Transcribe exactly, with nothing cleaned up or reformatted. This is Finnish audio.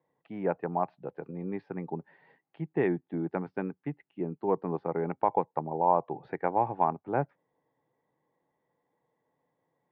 Kiat ja Mazdat, niin niissä niin kuin kiteytyy tämmöisten pitkien tuotantosarjojen pakottama laatu sekä vahvaan plat